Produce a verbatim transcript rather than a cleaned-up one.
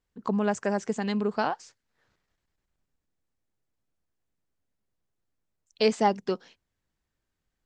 como las casas que están embrujadas. Exacto.